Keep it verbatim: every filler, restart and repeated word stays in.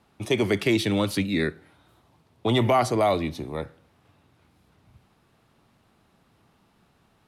take a vacation once a year when your boss allows you to, right?